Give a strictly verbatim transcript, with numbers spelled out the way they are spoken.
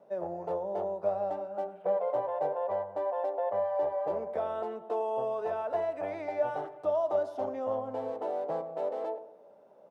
Un hogar, un canto de alegría, todo es unión.